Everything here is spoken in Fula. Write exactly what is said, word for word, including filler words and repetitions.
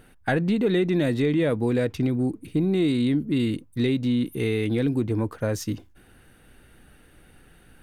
ardiɗo leydi Najeriya Bola Tinubu hinne yimɓe leydi e ñalngu demokrasi.